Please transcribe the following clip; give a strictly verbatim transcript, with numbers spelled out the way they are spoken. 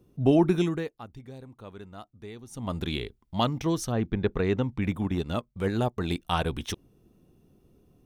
ബോർഡുകളുടെ അധികാരം കവരുന്ന ദേവസ്വം മന്ത്രിയെ മൺട്രോ സാഹിബിന്റെ പ്രേതം പിടികൂടിയെന്ന് വെള്ളാപ്പള്ളി ആരോപിച്ചു